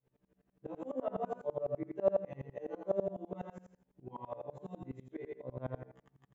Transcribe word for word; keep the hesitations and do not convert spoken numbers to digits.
The phone numbers of the victim and another woman were also displayed online.